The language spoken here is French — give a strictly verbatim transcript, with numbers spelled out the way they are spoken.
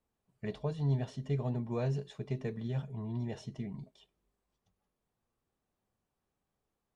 Les trois universités grenobloises souhaitent établir une université unique.